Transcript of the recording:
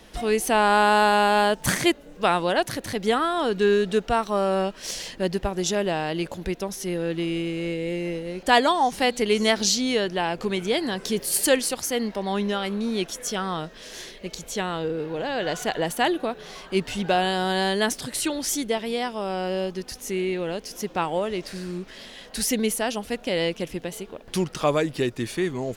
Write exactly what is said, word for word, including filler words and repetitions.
J'ai trouvé ça très, bah voilà, très très bien, de, de, par, euh, de par déjà la, les compétences et euh, les talents en fait, et l'énergie de la comédienne qui est seule sur scène pendant une heure et demie et qui tient, euh, et qui tient euh, voilà, la, la salle, quoi. Et puis bah, l'instruction aussi derrière euh, de toutes ces, voilà, toutes ces paroles et tout, tous ces messages en fait, qu'elle, qu'elle fait passer, quoi. Tout le travail qui a été fait, bon,